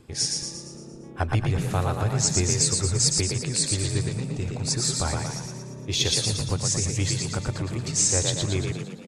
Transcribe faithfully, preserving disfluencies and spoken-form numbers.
A Bíblia fala várias vezes sobre o respeito que os filhos devem ter com seus pais. Este assunto pode ser visto no capítulo vinte e sete do livro